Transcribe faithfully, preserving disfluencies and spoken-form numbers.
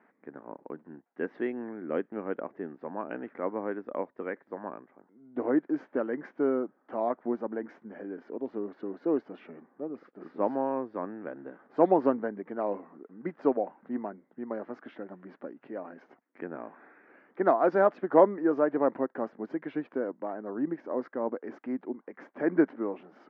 Genau, und deswegen läuten wir heute auch den Sommer ein. Ich glaube, heute ist auch direkt Sommeranfang. Heute ist der längste Tag, wo es am längsten hell ist, oder? So, so, so ist das schön. Ne? Das, das Sommersonnenwende. Sommersonnenwende, genau. Mitsommer, wie man, wie man ja festgestellt haben, wie es bei Ikea heißt. Genau. Genau, also herzlich willkommen. Ihr seid ja beim Podcast Musikgeschichte bei einer Remix-Ausgabe. Es geht um Extended Versions.